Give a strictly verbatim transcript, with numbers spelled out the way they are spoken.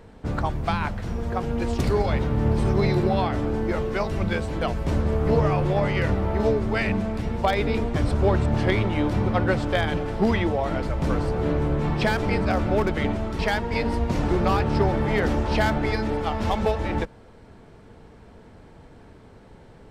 Come back, come destroy. This is who you are. You're built for this stuff. You are a warrior. You will win. Fighting and sports train you to understand who you are as a person. Champions are motivated. Champions do not show fear. Champions are humble and